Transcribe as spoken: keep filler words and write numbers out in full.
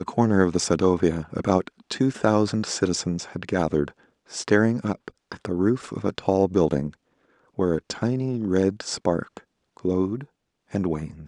the corner of the Sadovia, about two thousand citizens had gathered, staring up at the roof of a tall building, where a tiny red spark glowed and waned.